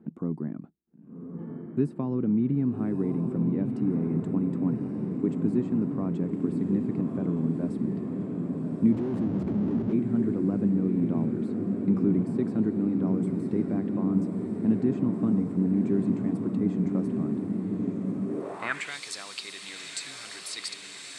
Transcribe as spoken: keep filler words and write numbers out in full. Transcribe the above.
program. This followed a medium-high rating from the F T A in twenty twenty, which positioned the project for significant federal investment. New Jersey has committed eight hundred eleven million dollars, including six hundred million dollars from state-backed bonds and additional funding from the New Jersey Transportation Trust Fund. Amtrak has allocated nearly two hundred sixty